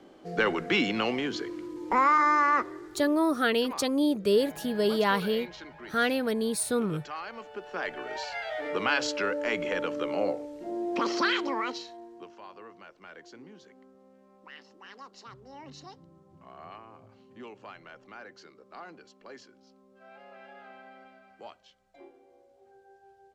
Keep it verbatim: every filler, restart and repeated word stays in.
there would be no music. चङो हाणे चङी देर थी वई आहे, हाणे वञी सुम. The time of Pythagoras, the master egghead of them all. Pythagoras? The father of mathematics and music. Mathematics and music? Ah, you'll find mathematics in the darndest places. Watch.